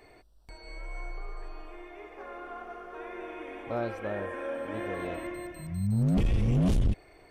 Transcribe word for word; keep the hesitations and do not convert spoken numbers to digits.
Да, я знаю. Видел я.